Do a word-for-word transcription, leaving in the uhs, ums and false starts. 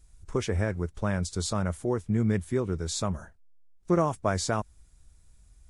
Push ahead with plans to sign a fourth new midfielder this summer. Put off by South.